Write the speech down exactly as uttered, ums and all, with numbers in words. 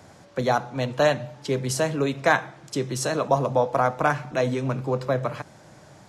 ประหยัดเมนเทนเจียพิเศษลุยกะเจียพิเศษระบบระบบปลาปลาได้ยืมเหมือนกูทไปประหาร